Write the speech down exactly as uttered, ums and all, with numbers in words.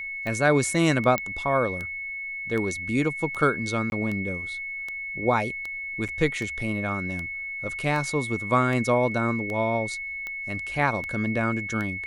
As I was saying about the parlor, there was beautiful curtains on the windows, white, with pictures painted on them, of castles with vines all down the walls, and cattle coming down to drink.